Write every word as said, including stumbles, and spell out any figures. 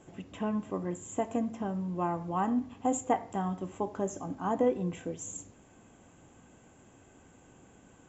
returned for a second term while one has stepped down to focus on other interests.